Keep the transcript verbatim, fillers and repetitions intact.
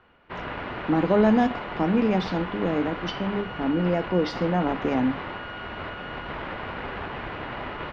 Margolanak familia santua erakusten du familiako eszena batean.